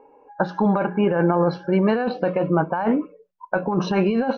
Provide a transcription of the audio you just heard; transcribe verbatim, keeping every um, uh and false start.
es convertiren en les primeres d'aquest metall aconseguides